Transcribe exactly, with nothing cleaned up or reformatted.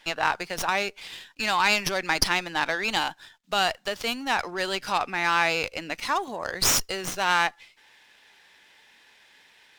of that because I, you know, I enjoyed my time in that arena. But the thing that really caught my eye in the cow horse is that